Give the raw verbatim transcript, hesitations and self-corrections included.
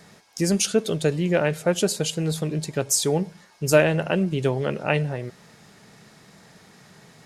Diesem Schritt unterliege ein falsches Verständnis von Integration und sei eine Anbiederung an Einheimische.